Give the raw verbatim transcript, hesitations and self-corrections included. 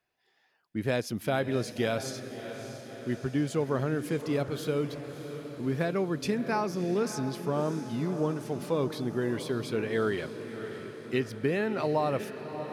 We've had some fabulous guests. We've produced over one hundred fifty episodes. We've had over ten thousand listens from you wonderful folks in the greater Sarasota area. It's been a lot of